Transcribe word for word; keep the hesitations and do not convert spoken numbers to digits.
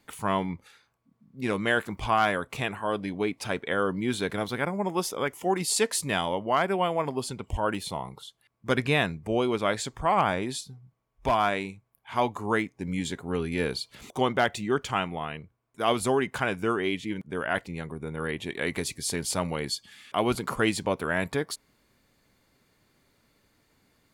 from, you know, American Pie or Can't Hardly Wait type era music. And I was like, I don't want to listen, like forty-six now. Why do I want to listen to party songs? But again, boy, was I surprised by how great the music really is. Going back to your timeline, I was already kind of their age, even they were acting younger than their age, I guess you could say in some ways. I wasn't crazy about their antics.